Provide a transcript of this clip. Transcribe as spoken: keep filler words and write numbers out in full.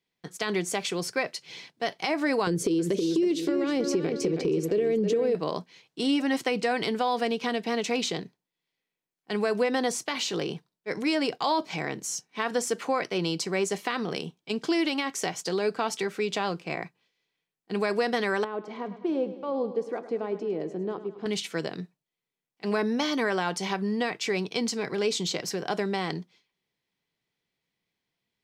standard sexual script, but everyone sees the huge variety of activities that are enjoyable, even if they don't involve any kind of penetration. And where women especially, but really all parents, have the support they need to raise a family, including access to low-cost or free childcare, and where women are allowed to have big, bold, disruptive ideas and not be punished for them, and where men are allowed to have nurturing, intimate relationships with other men,